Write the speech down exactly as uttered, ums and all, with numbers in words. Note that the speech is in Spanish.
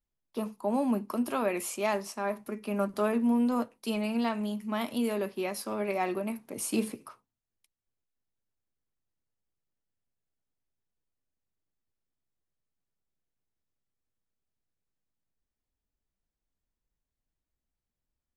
que es como muy controversial, ¿sabes? Porque no todo el mundo tiene la misma ideología sobre algo en específico.